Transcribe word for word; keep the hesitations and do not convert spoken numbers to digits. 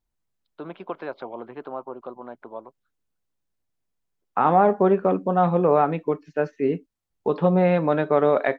তুমি কি করতে চাচ্ছো বলো দেখি, তোমার পরিকল্পনা একটু বলো। আমার পরিকল্পনা হলো, আমি করতে চাচ্ছি প্রথমে, মনে করো